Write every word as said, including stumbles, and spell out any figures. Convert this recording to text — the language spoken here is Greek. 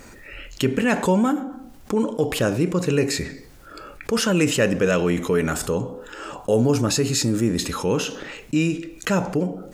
Και πριν ακόμα πουν οποιαδήποτε λέξη. Πόσο αλήθεια αντιπαιδαγωγικό είναι αυτό, όμως μας έχει συμβεί δυστυχώς ή κάπου